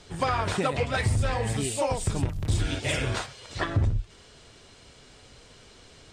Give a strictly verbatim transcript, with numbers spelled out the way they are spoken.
Vibes, double X Ls, the sauce. Come on.